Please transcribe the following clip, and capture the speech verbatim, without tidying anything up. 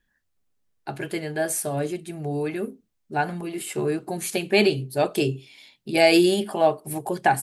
A proteína da soja de molho, lá no molho shoyu, com os temperinhos, ok. E aí, coloco, vou cortar